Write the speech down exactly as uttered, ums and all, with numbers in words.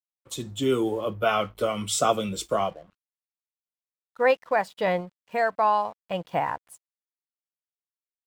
to do about um, solving this problem? Great question, Hairball and cats.